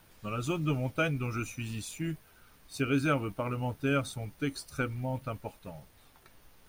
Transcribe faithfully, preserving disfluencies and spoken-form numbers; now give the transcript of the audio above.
Dans la zone de montagne dont je suis issu, ces réserves parlementaires sont extrêmement importantes.